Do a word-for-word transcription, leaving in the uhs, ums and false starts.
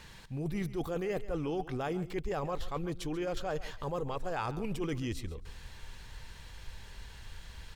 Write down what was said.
মুদির দোকানে একটা লোক লাইন কেটে আমার সামনে চলে আসায় আমার মাথায় আগুন জ্বলে গিয়েছিল।